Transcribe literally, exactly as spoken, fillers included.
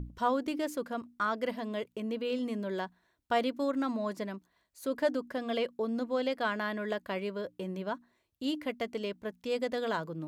ഭൗതികസുഖം ആഗ്രഹങ്ങൾ എന്നിവയിൽനിന്നുള്ള പരിപൂർണ്ണ മോചനം സുഖദുഃഖങ്ങളെ ഒന്നുപോലെ കാണാനുള്ള കഴിവ് എന്നിവ ഈ ഘട്ടത്തിലെ പ്രത്യേകതകളാകുന്നു.